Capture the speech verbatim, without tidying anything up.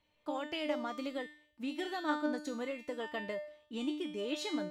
കോട്ടയുടെ മതിലുകൾ വികൃതമാക്കുന്ന ചുമരെഴുത്തുകൾ കണ്ട് എനിക്ക് ദേഷ്യം വന്നു.